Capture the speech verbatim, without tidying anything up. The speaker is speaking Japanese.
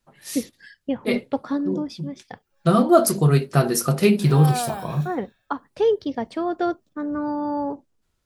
いや、本え、当感動しました。何月頃行ったんですか？天気どうでしたか？はい。あ、天気がちょうど、あのー